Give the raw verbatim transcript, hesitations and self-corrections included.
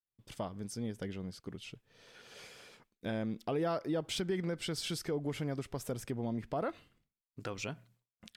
trwa, więc to nie jest tak, że on jest krótszy. Um, ale ja, ja przebiegnę przez wszystkie ogłoszenia duszpasterskie, bo mam ich parę. Dobrze.